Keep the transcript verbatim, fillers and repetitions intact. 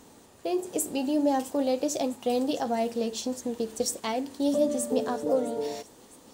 friends, इस video में आपको latest and trendy abaya collections में पिक्चर्स ऐड किए हैं, जिसमें आपको